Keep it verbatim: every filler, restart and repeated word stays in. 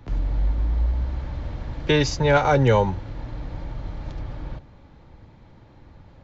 песня о нем.